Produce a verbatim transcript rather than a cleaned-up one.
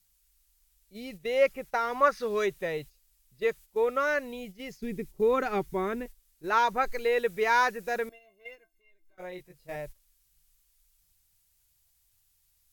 ई देखि तामस होइत अछि जे कोना निजी सूदिखोर अपन लाभक लेल ब्याज दरमे हेरफेर करैत छथि।